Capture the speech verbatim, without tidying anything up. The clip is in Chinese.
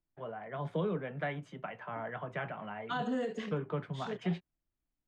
过来，然后所有人在一起摆摊儿，然后家长来啊，对对对，各各处买。其实